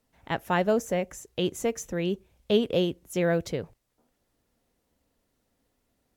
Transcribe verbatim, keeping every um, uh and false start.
at five oh six, eight six three, eight eight zero two.